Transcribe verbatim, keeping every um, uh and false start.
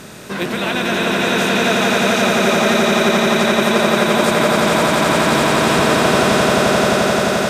Ich bin einer der renommiertesten Spieler meiner Mannschaft und dabei losgeht.